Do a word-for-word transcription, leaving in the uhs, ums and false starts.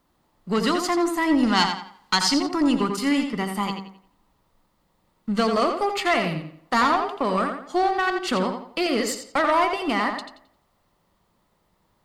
ご乗車の際には足元にご注意ください。The local train bound for Honancho is arriving at